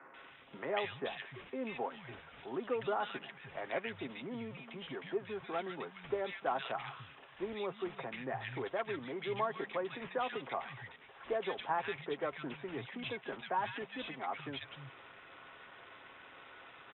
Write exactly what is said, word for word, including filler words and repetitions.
Mail checks, invoices, legal documents, and everything you need to keep your business running with Stamps dot com. Seamlessly connect with every major marketplace and shopping cart. Schedule package pickups and see the cheapest and fastest shipping options